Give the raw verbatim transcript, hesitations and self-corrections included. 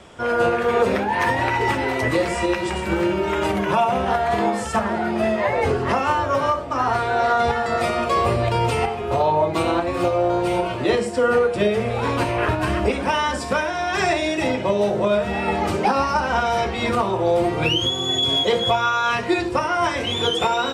This is true, outside, out of mind. All my love yesterday, it has faded away. I'd be lonely if I could find the time.